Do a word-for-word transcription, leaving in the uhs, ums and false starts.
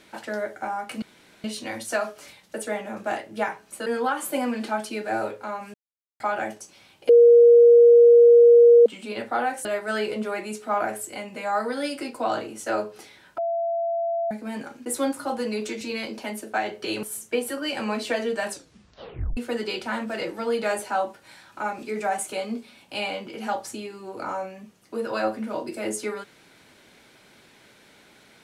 after uh, conditioner. So that's random, but yeah. So the last thing I'm going to talk to you about um, product is Neutrogena products. But I really enjoy these products and they are really good quality. So I recommend them. This one's called the Neutrogena Intensified Day. It's basically a moisturizer that's for the daytime, but it really does help um, your dry skin, and it helps you um, with oil control because you're really